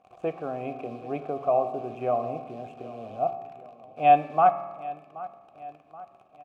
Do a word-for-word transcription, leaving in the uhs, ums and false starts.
thicker ink, and Rico calls it a gel ink, interestingly enough. And my, and my, and my,